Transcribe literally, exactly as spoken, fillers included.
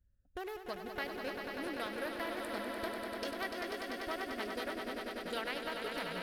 ଆପଣ କହିପାରିବେ ମୁଁ ନମ୍ରତାର ସହିତ ଏହା ଜଣେ ସୁପରଭାଇଜରଙ୍କୁ ଜଣାଇବାକୁ ଚାହେଁ।